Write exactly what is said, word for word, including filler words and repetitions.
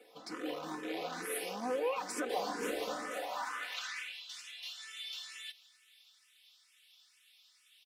to be more flexible.